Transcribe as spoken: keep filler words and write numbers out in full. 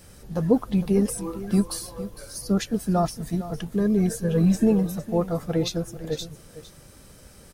The book details Duke's social philosophy, particularly his reasoning in support of racial separation.